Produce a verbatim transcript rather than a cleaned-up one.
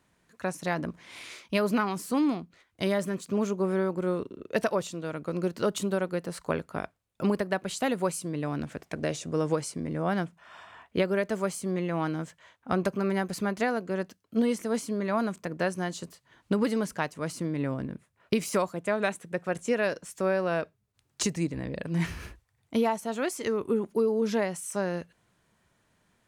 как раз рядом. Я узнала сумму, и я, значит, мужу говорю, я говорю, это очень дорого. Он говорит, очень дорого, это сколько? Мы тогда посчитали восемь миллионов, это тогда еще было восемь миллионов. Я говорю, это восемь миллионов. Он так на меня посмотрел и говорит, ну, если восемь миллионов, тогда, значит, ну, будем искать восемь миллионов. И все, хотя у нас тогда квартира стоила четыре, наверное. Я сажусь и уже с